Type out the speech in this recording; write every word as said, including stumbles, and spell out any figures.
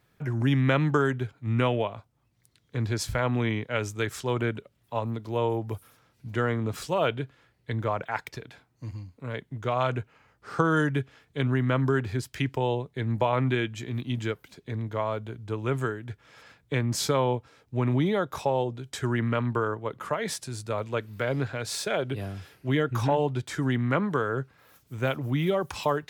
remembered Noah and his family as they floated on the globe during the flood, and God acted. Mm-hmm. Right? God heard and remembered his people in bondage in Egypt, and God delivered. And so when we are called to remember what Christ has done, like Ben has said, yeah. we are mm-hmm. called to remember that we are part